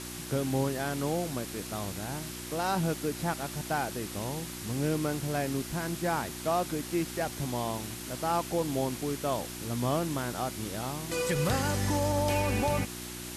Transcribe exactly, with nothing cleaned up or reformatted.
kemoyano mai tau ra kla he ke chak akata te ko mengemang khlai nu than chai ko ke chi chap thmong la ta kon mon pui to la mon man ot ni a chma kon mon